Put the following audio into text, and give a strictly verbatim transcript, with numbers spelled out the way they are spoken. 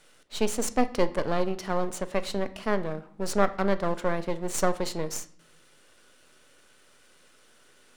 She suspected that Lady Tallant's affectionate candour was not unadulterated with selfishness.